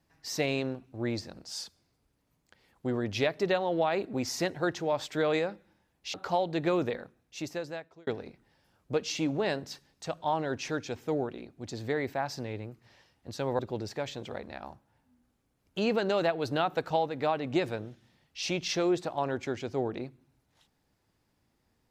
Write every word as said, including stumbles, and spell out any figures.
same reasons. We rejected Ellen White. We sent her to Australia. She called to go there. She says that clearly. But she went to honor church authority, which is very fascinating in some of our political discussions right now. Even though that was not the call that God had given, she chose to honor church authority.